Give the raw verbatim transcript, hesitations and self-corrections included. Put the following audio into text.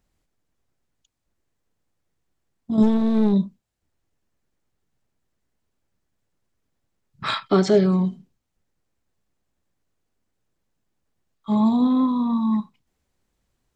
어, 맞아요. 아,